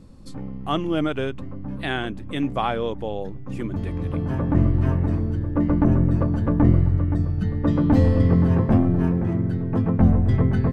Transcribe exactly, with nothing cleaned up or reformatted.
unlimited and inviolable human dignity.